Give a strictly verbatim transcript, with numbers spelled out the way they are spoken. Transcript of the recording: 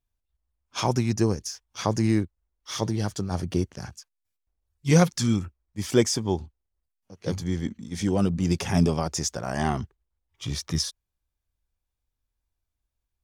How do you do it? How do you, how do you have to navigate that? You have to be flexible. Okay. You have to be, if you want to be the kind of artist that I am, just this